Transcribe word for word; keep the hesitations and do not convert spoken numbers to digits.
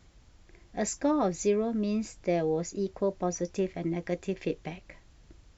a score of zero means there was equal positive and negative feedback